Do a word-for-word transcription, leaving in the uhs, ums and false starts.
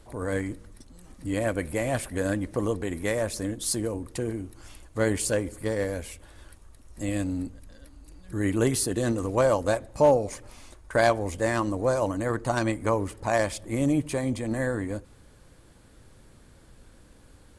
operate. You have a gas gun, you put a little bit of gas in it, C O two, very safe gas, and release it into the well. That pulse travels down the well, and every time it goes past any change in area,